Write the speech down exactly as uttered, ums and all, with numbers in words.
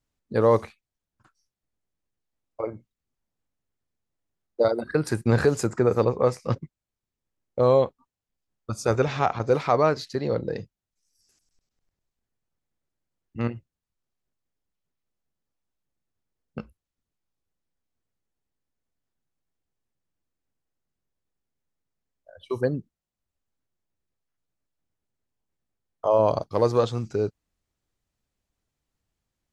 يا راجل. طيب. يعني خلصت انا خلصت كده خلاص اصلا. اه. بس هتلحق هتلحق بقى تشتري ولا ايه؟ مم. شوف انت. اه خلاص بقى عشان ت...